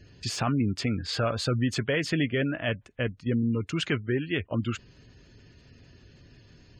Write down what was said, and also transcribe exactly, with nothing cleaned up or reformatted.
sammenligne tingene. Så, så vi er tilbage til igen, at, at jamen, når du skal vælge, om du